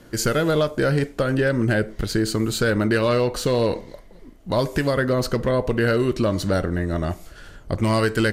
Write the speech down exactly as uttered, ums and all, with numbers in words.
Det är väl att de har hittat en jämnhet, precis som du säger, men de har ju också alltid varit ganska bra på de här utlandsvärvningarna. Att nu har vi till